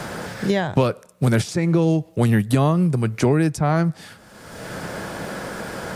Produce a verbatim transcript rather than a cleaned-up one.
Yeah. But when they're single, when you're young, the majority of the time,